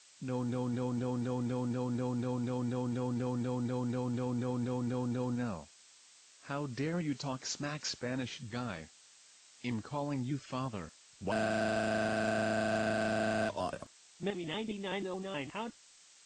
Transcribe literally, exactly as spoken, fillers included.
No no no no no no no no no no no no no no no no no no no no no no. How dare you talk smack, Spanish guy? I'm calling you father. Wow. Maybe ninety-nine oh nine. How